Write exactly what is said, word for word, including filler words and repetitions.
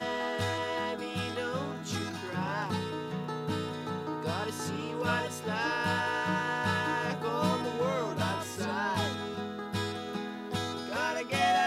baby, don't you cry. Gotta see what it's like on the world outside. Gotta get